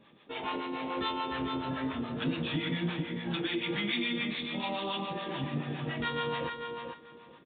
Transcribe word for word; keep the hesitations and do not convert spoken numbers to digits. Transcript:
Until the baby is born.